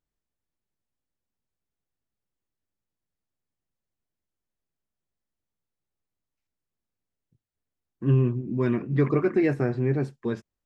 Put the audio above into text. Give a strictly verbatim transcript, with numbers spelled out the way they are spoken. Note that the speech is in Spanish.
Mm, bueno, yo creo que tú ya sabes mi respuesta.